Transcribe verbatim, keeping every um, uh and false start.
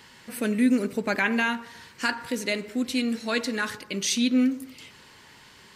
von Lügen und Propaganda hat Präsident Putin heute Nacht entschieden,